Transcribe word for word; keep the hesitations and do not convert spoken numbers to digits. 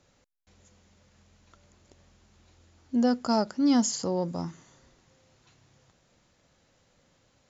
да как не особо